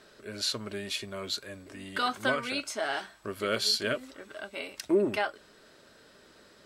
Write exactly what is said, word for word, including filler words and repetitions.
is somebody she knows in the Gotharita reverse. Yeah. Okay. Ooh. Gal